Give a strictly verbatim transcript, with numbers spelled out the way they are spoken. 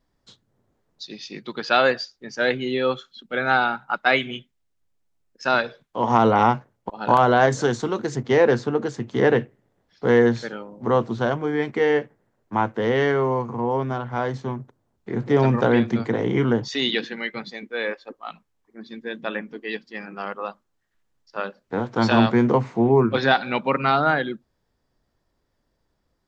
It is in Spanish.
Sí, sí, tú qué sabes, quién sabe si ellos superen a, a Tiny, ¿sabes? Ojalá, Ojalá, ojalá, eso, eso es lo que se quiere, eso es lo que se quiere. Pues, pero bro, tú sabes muy bien que Mateo, Ronald, Jason, ellos la tienen están un talento rompiendo. increíble. Sí, yo soy muy consciente de eso, hermano. Soy consciente del talento que ellos tienen, la verdad, ¿sabes? La O están sea, rompiendo full. o sea, no por nada el